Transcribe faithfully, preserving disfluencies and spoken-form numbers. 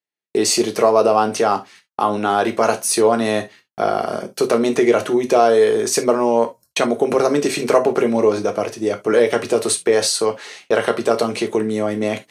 e si ritrova davanti a, a una riparazione uh, totalmente gratuita, e sembrano, diciamo, comportamenti fin troppo premurosi da parte di Apple. È capitato spesso, era capitato anche col mio iMac,